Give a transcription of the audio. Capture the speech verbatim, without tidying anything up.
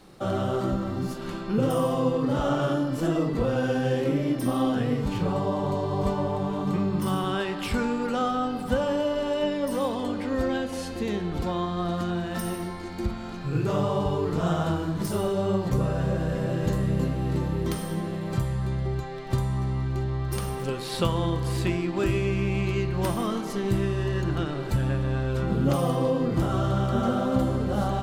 Lowlands away, my John, my true love there, all dressed in white. Lowlands away. The salt seaweed was in her hair. Lowlands.